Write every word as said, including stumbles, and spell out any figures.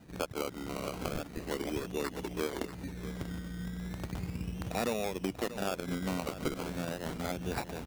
I don't want to be putting out any noise. I just...